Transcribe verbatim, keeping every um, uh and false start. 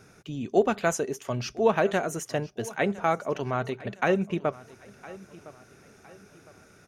Die Oberklasse ist von Spurhalteassistent bis Einparkautomatik mit allem Pipapo.